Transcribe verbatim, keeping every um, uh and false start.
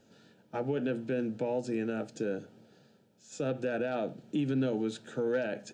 I wouldn't have been ballsy enough to sub that out, even though it was correct.